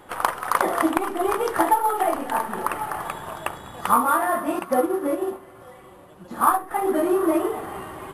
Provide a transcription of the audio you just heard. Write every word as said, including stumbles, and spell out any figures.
ये गरीबी खत्म हो जाएगी साथियों। हमारा देश गरीब नहीं, झारखंड गरीब नहीं,